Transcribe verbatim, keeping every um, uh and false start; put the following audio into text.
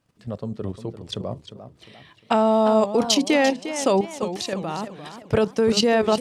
na tom trhu jsou potřeba? Uh, určitě, určitě jsou potřeba, protože vlastně